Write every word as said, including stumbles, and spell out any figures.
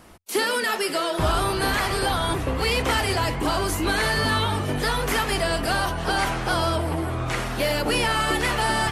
Tonight we go all night long. We party like Post Malone. Don't tell me to go. Oh, oh. Yeah, we are never